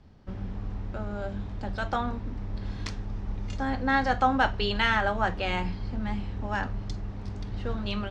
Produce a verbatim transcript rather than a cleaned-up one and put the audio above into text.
เออแต่ก็ต้องน่าจะต้องแบบปีหน้าแล้วว่ะแกใช่ไหมเพราะว่าช่วงนี้มัน